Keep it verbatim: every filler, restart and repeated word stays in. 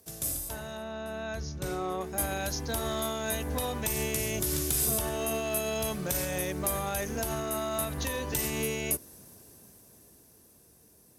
As thou hast died for me, oh, may my love to thee